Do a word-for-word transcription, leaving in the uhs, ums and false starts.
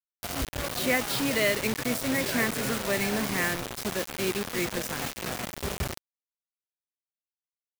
She had cheated, increasing her chances of winning the hand to the eighty-three percent.